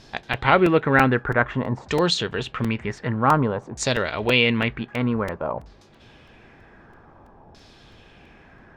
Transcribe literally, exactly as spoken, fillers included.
I'd probably look around their production and store servers, Prometheus and Romulus, et cetera. A way in might be anywhere, though.